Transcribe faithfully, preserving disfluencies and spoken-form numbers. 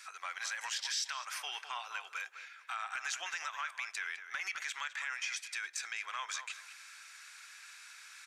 at the moment, isn't it? Everyone's just starting to fall apart a little bit. Uh, and there's one thing that I've been doing, mainly because my parents used to do it to me when I was a kid.